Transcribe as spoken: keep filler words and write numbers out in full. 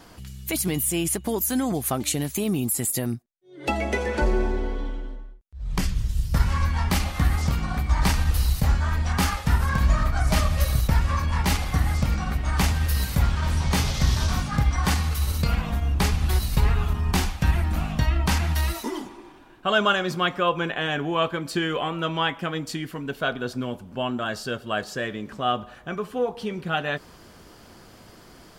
Vitamin C supports the normal function of the immune system. Hello, my name is Mike Goldman and welcome to On The Mic, coming to you from the fabulous North Bondi Surf Life Saving Club. And before Kim Kardashian...